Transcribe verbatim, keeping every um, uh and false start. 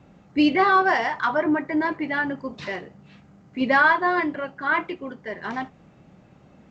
பிதாவ அவர் மட்டும்தான் பிதான்னு கூப்பிட்டாரு. பிதாதான்ற காட்டி கொடுத்தாரு. ஆனா